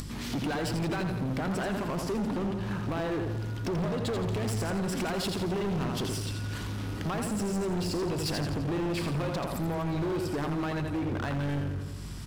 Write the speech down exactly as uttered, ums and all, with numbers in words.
die gleichen Gedanken. Ganz einfach aus dem Grund, weil du heute und gestern das gleiche Problem hattest. Meistens ist es nämlich so, dass sich ein Problem nicht von heute auf morgen löst. Wir haben meinetwegen eine